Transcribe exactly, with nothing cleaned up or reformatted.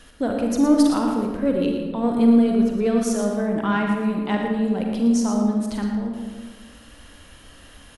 Look, it's most awfully pretty, all inlaid with real silver and ivory and ebony like King Solomon's temple.